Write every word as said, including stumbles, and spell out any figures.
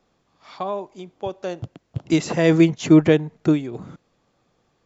how important is having children to you